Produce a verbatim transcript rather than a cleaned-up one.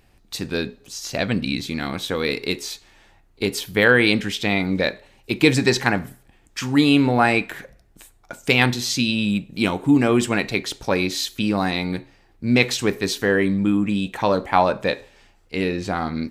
to the seventies, you know. So it, it's it's very interesting that it gives it this kind of dreamlike fantasy, you know, who knows when it takes place feeling, mixed with this very moody color palette that is um,